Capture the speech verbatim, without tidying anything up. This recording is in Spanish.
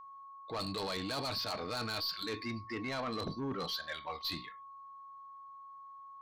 Cuando bailaba sardanas le tintineaban los duros en el bolsillo.